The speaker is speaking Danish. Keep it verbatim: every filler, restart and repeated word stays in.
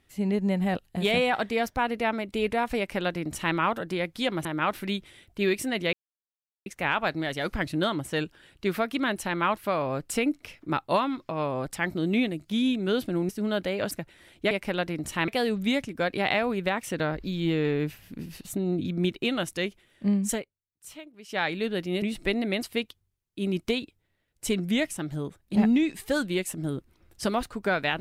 til nitten komma fem. Altså. Ja, ja, og det er også bare det der med, det er derfor, jeg kalder det en time-out, og det jeg giver mig time-out, fordi det er jo ikke sådan, at jeg ikke skal arbejde med, altså jeg har jo ikke pensioneret mig selv. Det er jo for at give mig en time-out for at tænke mig om, og tanke noget ny energi, mødes med nogle næste hundrede dage. Også. Jeg, jeg kalder det en time. Jeg gad jo virkelig godt, jeg er jo iværksætter i, øh, sådan i mit inderste, ikke? Mm. Så tænk, hvis jeg i løbet af de nye spændende mennesker fik en idé til en virksomhed, en ja. ny fed virksomhed, som også kunne gøre verden